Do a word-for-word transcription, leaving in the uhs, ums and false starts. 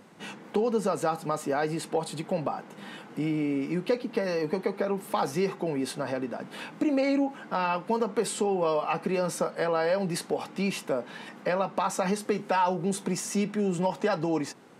todas as artes marciais e esportes de combate. E, e o, que é que quer, o que é que eu quero fazer com isso, na realidade? Primeiro, ah, quando a pessoa, a criança, ela é um desportista, ela passa a respeitar alguns princípios norteadores.